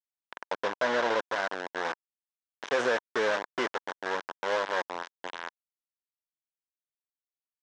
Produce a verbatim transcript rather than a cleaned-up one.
a tenger alattjáró volt. És ezek képesek voltak arra,